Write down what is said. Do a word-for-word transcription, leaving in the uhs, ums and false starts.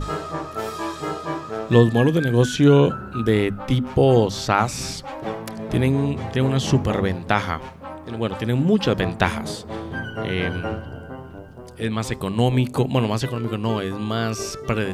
Los modelos de negocio de tipo SaaS tienen, tienen una super ventaja. Bueno, tienen muchas ventajas. Eh, es más económico. Bueno, más económico no, es más predecible.